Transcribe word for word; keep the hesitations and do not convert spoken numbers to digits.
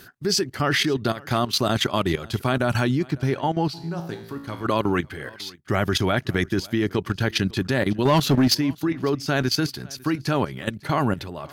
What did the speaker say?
Visit carshield.com slash audio to find out how you could pay almost nothing for covered auto repairs. Drivers who activate this vehicle protection today will also receive free roadside assistance, free towing, and car rental options.